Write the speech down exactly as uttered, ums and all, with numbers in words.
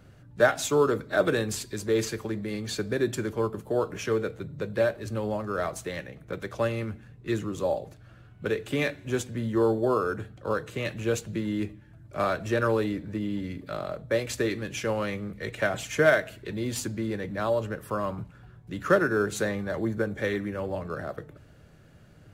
that sort of evidence is basically being submitted to the clerk of court to show that the, the debt is no longer outstanding, that the claim is resolved. But it can't just be your word, or it can't just be uh, generally the uh, bank statement showing a cash check. It needs to be an acknowledgement from the creditor saying that we've been paid, we no longer have a